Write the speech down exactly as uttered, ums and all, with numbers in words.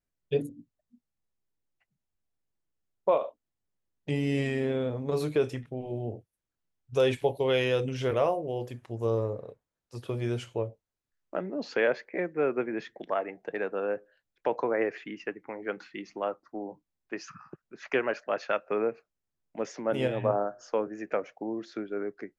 E- Pá, e, mas o que é tipo da Expo Correia no geral ou tipo da, da tua vida escolar? Mano, não sei, acho que é da, da vida escolar inteira. Da, tipo, o Kogai é fixe, é tipo um evento fixe lá, tu tens, ficas mais relaxado toda. Uma Yeah, semaninha yeah. lá só a visitar os cursos, a ver o que,